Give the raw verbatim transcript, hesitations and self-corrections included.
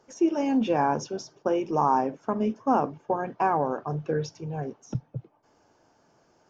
Dixieland Jazz was played live from a club for an hour on Thursday nights.